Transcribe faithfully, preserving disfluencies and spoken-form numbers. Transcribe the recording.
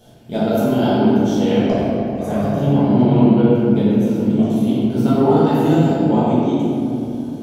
Ja, dat is something I wanted to share is I can tell you one more moment to get this is really interesting because number one I feel like I'm walking